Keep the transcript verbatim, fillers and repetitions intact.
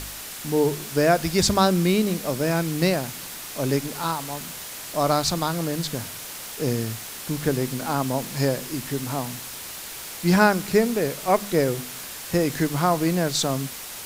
må være, det giver så meget mening at være nær og lægge en arm om. Og der er så mange mennesker, øh, du kan lægge en arm om her i København. Vi har en kæmpe opgave her i København Vineyard, som